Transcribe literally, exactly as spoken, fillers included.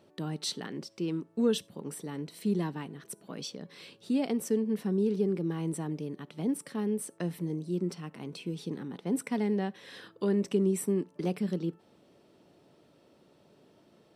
Deutschland, dem Ursprungsland vieler Weihnachtsbräuche. Hier entzünden Familien gemeinsam den Adventskranz, öffnen jeden Tag ein Türchen am Adventskalender und genießen leckere Lebensmittel.